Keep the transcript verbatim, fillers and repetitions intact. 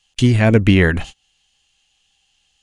He had a beard.